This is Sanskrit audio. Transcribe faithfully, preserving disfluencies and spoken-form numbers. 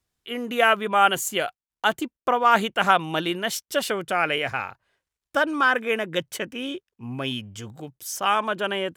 इण्डियाविमानस्य अतिप्रवाहितः मलिनश्च शौचालयः तन्मार्गेण गच्छती मयि जुगुप्साम् अजनयत्।